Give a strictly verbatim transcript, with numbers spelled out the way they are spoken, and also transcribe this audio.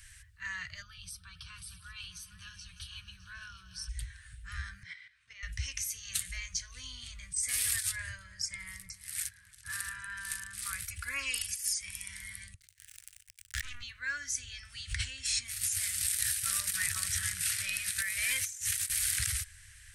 uh, at least by Cassie Grace, and those are Cami Rose. Um, we have Pixie and Evangeline and Sailor Rose and uh, Martha Grace and Creamy Rosie and Wee Patience and, oh, my all-time favorites,